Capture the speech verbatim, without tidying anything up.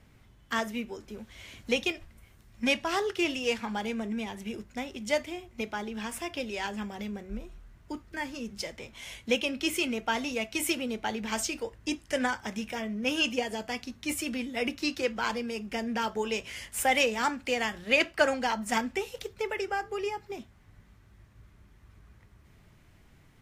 आज भी बोलती हूँ। लेकिन नेपाल के लिए हमारे मन में आज भी उतना ही इज्जत है, नेपाली भाषा के लिए आज हमारे मन में उतना ही इज्जत है। लेकिन किसी नेपाली या किसी भी नेपाली भाषी को इतना अधिकार नहीं दिया जाता कि किसी भी लड़की के बारे में गंदा बोले, सरेआम तेरा रेप करूंगा। आप जानते हैं कितनी बड़ी बात बोली आपने?